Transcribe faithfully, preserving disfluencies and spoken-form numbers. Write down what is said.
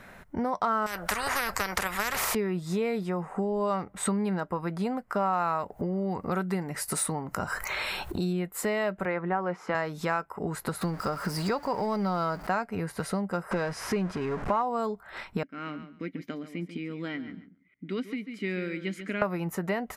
Ну, а другою контроверсією є його сумнівна поведінка у родинних стосунках. І це проявлялося як у стосунках з Йоко Оно, так і у стосунках з Синтією Пауелл, яка потім стала Синтією Леннон. Досить яскравий інцидент